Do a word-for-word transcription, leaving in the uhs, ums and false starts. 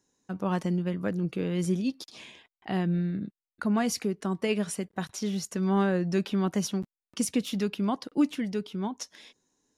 par rapport à ta nouvelle boîte, donc euh, Zélic. Euh, comment est-ce que tu intègres cette partie justement euh, documentation? Qu'est-ce que tu documentes? Où tu le documentes?